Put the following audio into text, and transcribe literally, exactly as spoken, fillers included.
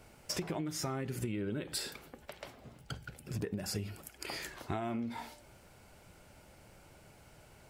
Stick it on the side of the unit. It's a bit messy. Um,